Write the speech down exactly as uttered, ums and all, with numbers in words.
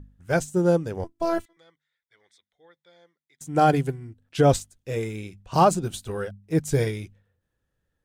invest in them. They won't buy from them. They won't support them. It's not even just a positive story. It's a